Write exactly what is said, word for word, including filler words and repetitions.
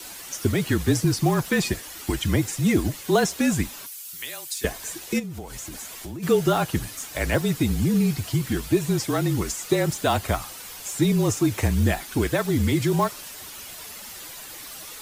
to make your business more efficient, which makes you less busy. Mail checks, invoices, legal documents, and everything you need to keep your business running with Stamps dot com. Seamlessly connect with every major market.